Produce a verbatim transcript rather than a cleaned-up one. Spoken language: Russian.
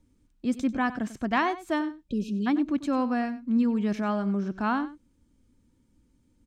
Если брак распадается, то жена непутевая, не удержала мужика.